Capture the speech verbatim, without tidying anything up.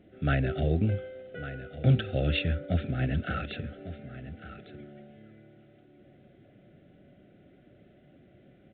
meine Augen und horche auf meinen Atem.